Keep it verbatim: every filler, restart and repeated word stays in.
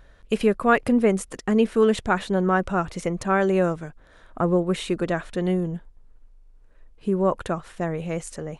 If you're quite convinced that any foolish passion on my part is entirely over, I will wish you good afternoon." He walked off very hastily.